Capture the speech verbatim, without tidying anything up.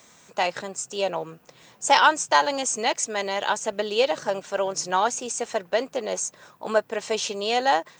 oortuigings teen hom. Sy aanstelling is niks minder as 'n belediging vir ons nasie se verbintenis om 'n professionele